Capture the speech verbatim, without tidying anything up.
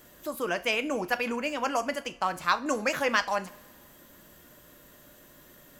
สุดๆแล้วเจ๊หนูจะไปรู้ได้ไงว่ารถมันจะติดตอนเช้าหนูไม่เคยมาตอน